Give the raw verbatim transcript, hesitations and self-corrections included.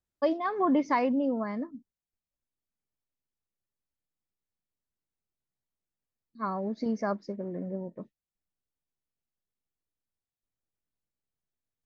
वही ना, वो डिसाइड नहीं हुआ है ना। हाँ, उसी हिसाब से कर लेंगे वो तो।